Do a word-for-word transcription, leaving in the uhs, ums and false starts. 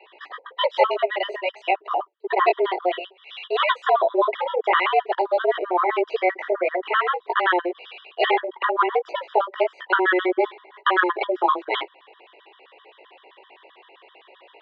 I show them it as an example, definitely. Yeah, so we'll kind of dive a little bit more into your career path, um, and I wanted to focus on um, involvement.